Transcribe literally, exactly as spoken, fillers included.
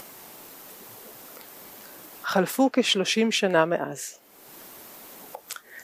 חלפו כשלושים שנה מאז.